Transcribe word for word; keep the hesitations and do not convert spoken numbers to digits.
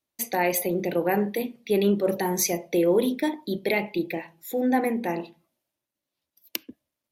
respuesta a esta interrogante tiene importancia teórica y práctica fundamental.